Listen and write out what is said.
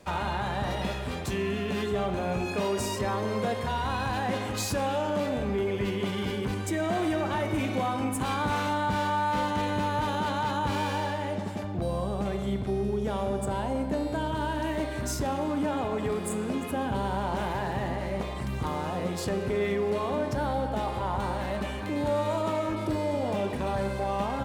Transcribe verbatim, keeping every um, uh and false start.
只要能够想得开，生命里就有爱的光彩。我已不要再等待，逍遥又自在。爱神给我找到爱，我多开怀。